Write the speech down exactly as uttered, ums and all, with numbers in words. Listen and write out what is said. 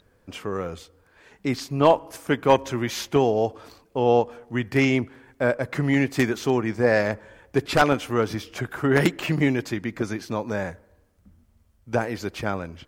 for us. It's not for God to restore or redeem a, a community that's already there. The challenge for us is to create community because it's not there. That is the challenge.